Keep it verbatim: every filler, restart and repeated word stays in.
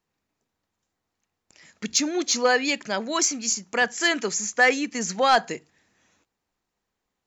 почему человек на восемьдесят процентов состоит из ваты